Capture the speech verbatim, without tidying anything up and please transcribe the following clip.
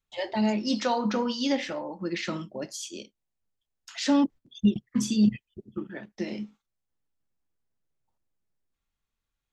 觉得大概一周周一的时候会升国旗，升旗升旗仪式是不是？对，